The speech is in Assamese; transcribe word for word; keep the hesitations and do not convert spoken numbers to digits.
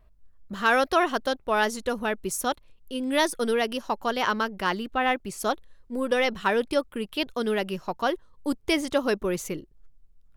ভাৰতৰ হাতত পৰাজিত হোৱাৰ পিছত ইংৰাজ অনুৰাগীসকলে আমাক গালি পাৰাৰ পিছত মোৰ দৰে ভাৰতীয় ক্ৰিকেট অনুৰাগীসকল উত্তেজিত হৈ পৰিছিল।